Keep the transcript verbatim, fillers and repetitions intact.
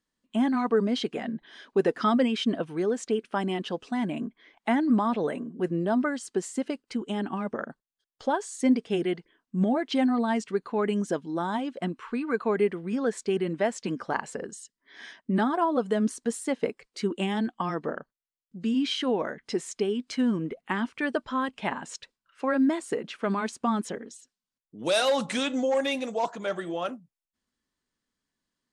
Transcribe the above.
Ann Arbor, Michigan, with a combination of real estate financial planning and modeling with numbers specific to Ann Arbor, plus syndicated more generalized recordings of live and pre-recorded real estate investing classes, not all of them specific to Ann Arbor. Be sure to stay tuned after the podcast for a message from our sponsors. Well, good morning and welcome, everyone.